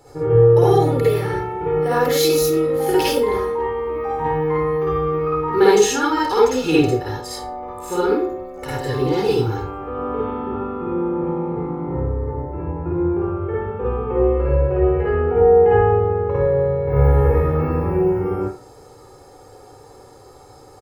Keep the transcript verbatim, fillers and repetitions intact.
Ohrenbär. Hörgeschichten für Kinder. Mein Schauert Onkel Hildebert von Katharina Lehmann.